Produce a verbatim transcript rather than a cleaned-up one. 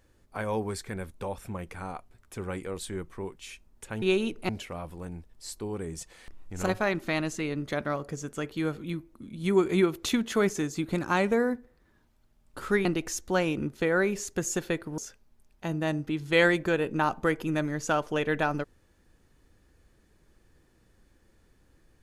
I always kind of doff my cap to writers who approach time and traveling stories. You know? Sci-fi and fantasy in general, because it's like you have you you you have two choices. You can either create and explain very specific rules and then be very good at not breaking them yourself later down the